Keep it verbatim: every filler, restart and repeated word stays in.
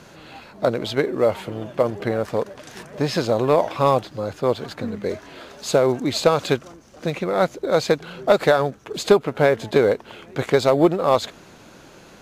And it was a bit rough and bumpy, and I thought, this is a lot harder than I thought it was going to be. So we started thinking, I, th I said, okay, I'm still prepared to do it, because I wouldn't ask